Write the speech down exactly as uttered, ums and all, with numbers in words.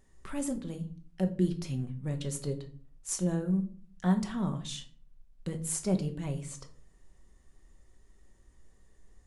Presently a beating registered, slow and harsh, but steady-paced.